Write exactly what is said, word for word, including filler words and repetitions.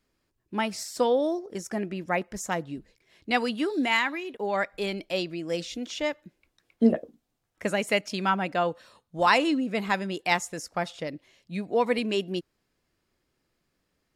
My soul is going to be right beside you. Now, were you married or in a relationship? No. Because I said to you, Mom, I go, why are you even having me ask this question? You already made me